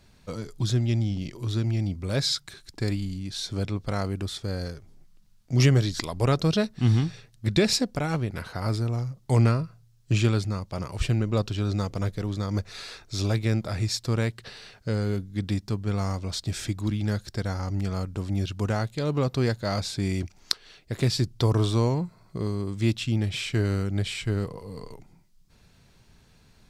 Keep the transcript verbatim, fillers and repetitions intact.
uzemněný, uzemněný blesk, který svedl právě do své, můžeme říct, laboratoře, mm-hmm. kde se právě nacházela ona železná pana. Ovšem nebyla to železná pana, kterou známe z legend a historek, kdy to byla vlastně figurína, která měla dovnitř bodáky, ale byla to jakási, jakési torzo, větší než, než